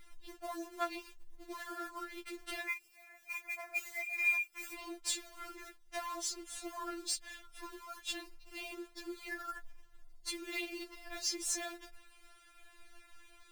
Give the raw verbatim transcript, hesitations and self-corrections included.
two hundred thousand forms from merchant named the mirror to name as he said.